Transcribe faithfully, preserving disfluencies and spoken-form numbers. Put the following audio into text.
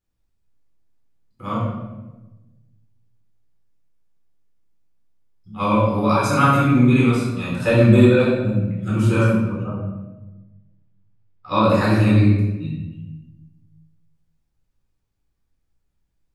اه اه، هو احسن واحد فيهم ديمبلي مثلا، يعني تخيل ديمبلي ده كان ملوش لازمه في برشلونه. اه دي حاجه غريبه جدا يعني.